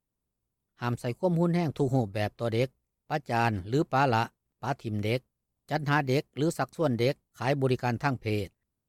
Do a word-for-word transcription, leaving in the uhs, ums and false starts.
ห้ามใส่ความรุนแรงทุกรูปแบบต่อเด็กประจานหรือปาละปาถิ่มเด็กจัดหาเด็กหรือสักส่วนเด็กขายบริการทางเพศ